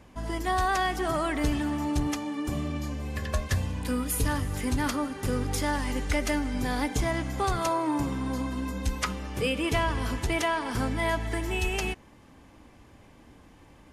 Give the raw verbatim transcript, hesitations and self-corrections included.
अपना जोड़ लूं, तू साथ ना हो तो चार कदम ना चल पाऊं, तेरी राह पे राह मैं अपनी